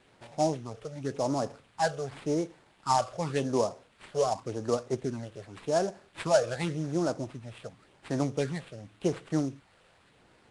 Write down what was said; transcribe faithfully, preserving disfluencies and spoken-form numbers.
France doit obligatoirement être adossée à un projet de loi, soit un projet de loi économique et social, soit une révision de la Constitution. C'est donc pas juste une question